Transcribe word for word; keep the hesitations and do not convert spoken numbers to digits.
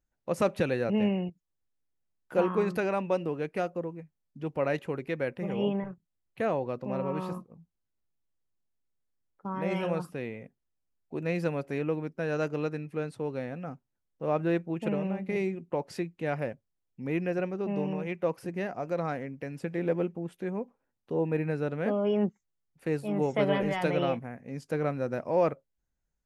और सब चले जाते हैं। हम्म। कल को हाँ। इंस्टाग्राम बंद हो गया, क्या करोगे? जो पढ़ाई छोड़ के बैठे हो, वही ना। क्या होगा तुम्हारा भविष्य? हाँ। कहाँ नहीं जाएगा? समझते ये, कोई नहीं समझते, ये लोग इतना ज्यादा गलत इन्फ्लुएंस हो गए हैं ना। तो आप जो ये पूछ रहे हो ना हम्म। कि टॉक्सिक क्या है, मेरी नज़र में तो दोनों हम्म। ही टॉक्सिक है। अगर हाँ इंटेंसिटी लेवल पूछते हो, तो मेरी नज़र में तो इन फेसबुक, वो इंस्टाग्राम ज्यादा ही है। इंस्टाग्राम है, इंस्टाग्राम ज़्यादा है। और